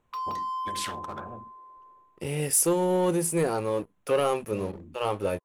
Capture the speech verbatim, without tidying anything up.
でしょうかね。えー、そうですね。あの、トランプの、トランプ大